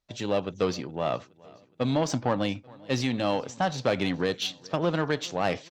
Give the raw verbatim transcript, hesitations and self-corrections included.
that you love with those you love. But most importantly, as you know, it's not just about getting rich, it's about living a rich life.